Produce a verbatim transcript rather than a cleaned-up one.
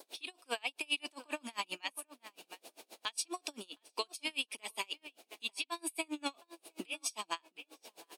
広く空いているところがあります。足元にご注意ください。一番線の電車は